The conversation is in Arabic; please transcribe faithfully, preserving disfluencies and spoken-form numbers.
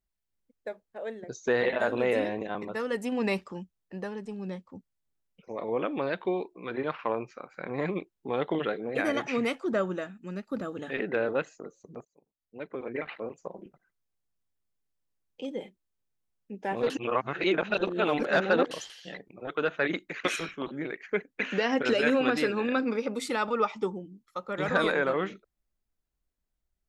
طب هقول لك بس هي الدولة أغنية دي يعني عامة. الدولة دي موناكو. الدولة دي موناكو. هو أولا موناكو مدينة في فرنسا، ثانيا موناكو مش أغنية ايه ده؟ لا، عادي. موناكو دولة، موناكو دولة. إيه ده؟ بس بس بس موناكو مدينة في فرنسا والله. ايه ده؟ انت عارفة فريق قفلوا، كانوا قفلوا الغلط. أصلا يعني موناكو ده فريق مش واخدين كده. ده بس هي في هتلاقيهم عشان مدينة هم يعني. ما بيحبوش يلعبوا لوحدهم فقرروا لا لا يلعبوش. ينضموا.